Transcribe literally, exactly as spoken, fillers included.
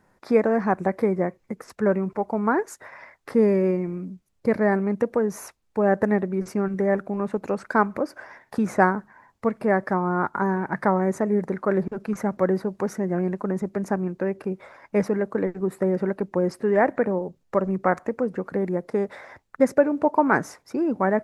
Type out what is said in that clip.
quiero dejarla que ella explore un poco más, que, que realmente pues pueda tener visión de algunos otros campos, quizá porque acaba, a- acaba de salir del colegio, quizá por eso pues ella viene con ese pensamiento de que eso es lo que le gusta y eso es lo que puede estudiar, pero por mi parte pues yo creería que, que espere un poco más, ¿sí? Igual